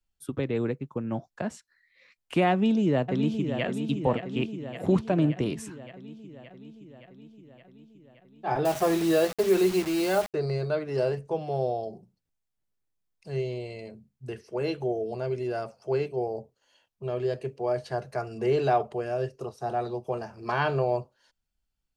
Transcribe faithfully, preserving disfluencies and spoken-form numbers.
superhéroe que conozcas, ¿qué habilidad, habilidad elegirías habilidad, y por qué justamente esa? Ah, las habilidades que yo elegiría, tener habilidades como eh, de fuego, una habilidad fuego, una habilidad que pueda echar candela o pueda destrozar algo con las manos.